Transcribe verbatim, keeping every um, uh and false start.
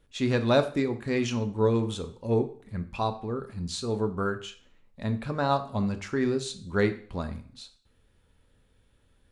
She had left the occasional groves of oak and poplar and silver birch and come out on the treeless great plains.